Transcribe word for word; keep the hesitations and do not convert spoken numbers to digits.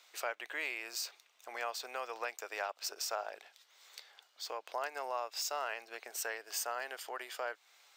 five degrees, and we also know the length of the opposite side. So applying the law of sines, we can say the sine of forty-five